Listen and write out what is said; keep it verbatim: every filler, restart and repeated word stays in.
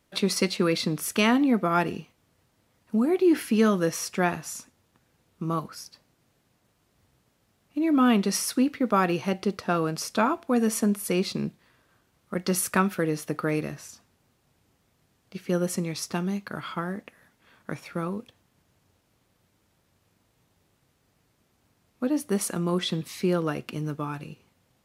your situation, scan your body. Where do you feel this stress most? In your mind, just sweep your body head to toe and stop where the sensation or discomfort is the greatest. Do you feel this in your stomach or heart or throat? What does this emotion feel like in the body?